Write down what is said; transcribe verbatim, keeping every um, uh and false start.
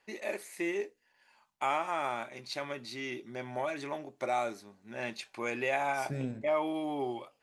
é ser a, a gente chama de memória de longo prazo, né? Tipo, ele é, a- Sim, é o,